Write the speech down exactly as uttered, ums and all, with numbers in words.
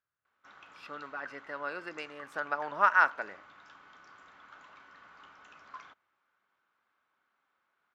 چون وجه تمایز بین انسان و اونها عقله.